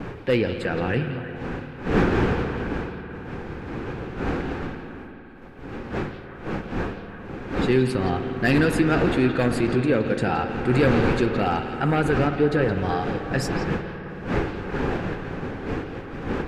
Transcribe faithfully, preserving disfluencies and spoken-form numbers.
Ada yang jalan. Chịဦးစွာနိုင်ငံတော်စီမံအုပ်ချုပ်ရေးကောင်စီဒုတိယဥက္ကဋ္ဌဒုတိယဝန်ကြီးချုပ်ကအမှားစကားပြောကြရမှာ